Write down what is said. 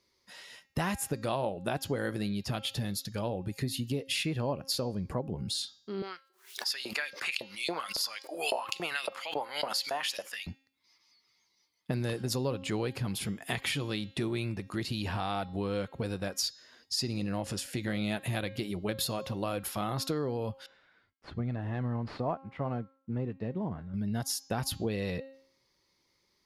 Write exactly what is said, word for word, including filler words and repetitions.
That's the gold. That's where everything you touch turns to gold, because you get shit hot at solving problems. Mm. So you go picking new ones, like, whoa, give me another problem. I want to smash that thing. And the, there's a lot of joy comes from actually doing the gritty, hard work, whether that's sitting in an office figuring out how to get your website to load faster, or swinging a hammer on site and trying to meet a deadline. I mean, that's that's where